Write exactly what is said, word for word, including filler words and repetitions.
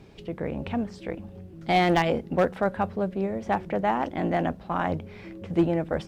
degree in chemistry. And I worked for a couple of years after that and then applied to the University